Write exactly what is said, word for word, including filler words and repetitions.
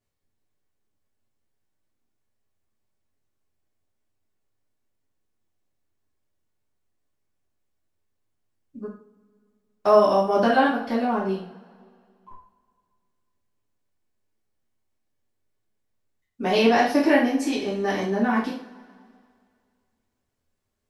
اه اه، ما هو ده اللي انا بتكلم عليه. ما هي بقى الفكره ان انتي ان ان انا عاجب.